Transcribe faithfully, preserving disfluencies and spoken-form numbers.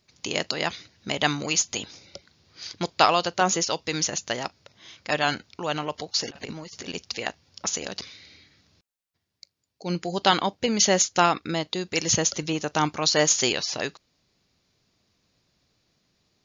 tietoja meidän muistiin. Mutta aloitetaan siis oppimisesta ja käydään luennon lopuksi läpi muistiin liittyviä asioita. Kun puhutaan oppimisesta, me tyypillisesti viitataan prosessiin, jossa yksi